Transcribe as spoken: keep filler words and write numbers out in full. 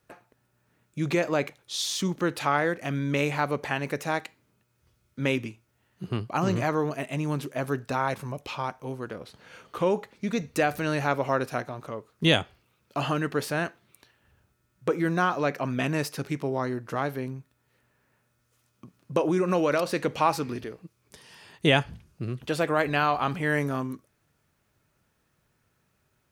you get like super tired and may have a panic attack, maybe. Mm-hmm. I don't mm-hmm. think ever anyone's ever died from a pot overdose. Coke, you could definitely have a heart attack on Coke. Yeah. A hundred percent. But you're not like a menace to people while you're driving. But we don't know what else it could possibly do. Yeah. Mm-hmm. Just like right now, I'm hearing um